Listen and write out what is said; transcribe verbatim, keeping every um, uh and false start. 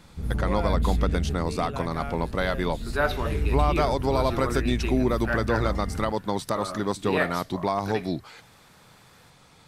Taká novela kompetenčného zákona naplno prejavilo. Vláda odvolala predsedníčku Úradu pre dohľad nad zdravotnou starostlivosťou Renátu Bláhovú.